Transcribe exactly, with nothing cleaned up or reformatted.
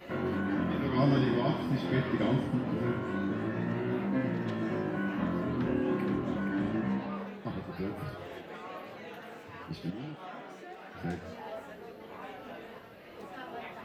Sogar noch die Wachs ist die ganze Zeit. Ach, das ist wirklich. Ist der Mann?